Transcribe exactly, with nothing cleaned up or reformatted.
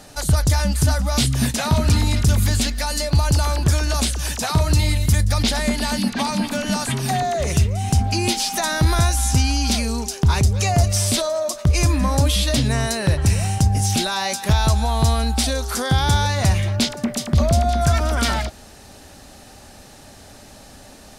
So cancerous, now need to physically manangle us. Now need to come train and bungle us. Hey, each time I see you, I get so emotional. It's like I want to cry.